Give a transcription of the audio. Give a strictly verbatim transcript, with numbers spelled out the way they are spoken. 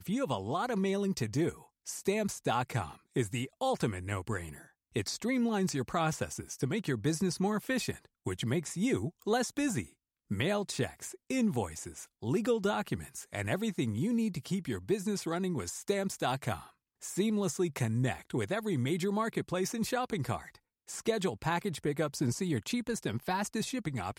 If you have a lot of mailing to do, Stamps dot com is the ultimate no-brainer. It streamlines your processes to make your business more efficient, which makes you less busy. Mail checks, invoices, legal documents, and everything you need to keep your business running with Stamps dot com. Seamlessly connect with every major marketplace and shopping cart. Schedule package pickups and see your cheapest and fastest shipping options